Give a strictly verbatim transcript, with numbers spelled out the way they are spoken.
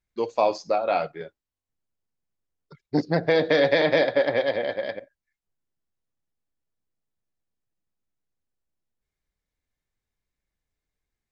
do falso da Arábia.